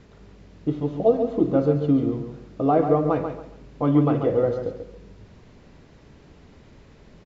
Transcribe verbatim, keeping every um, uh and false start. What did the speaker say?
If a falling fruit doesn't kill you, a live round might, or you might get arrested.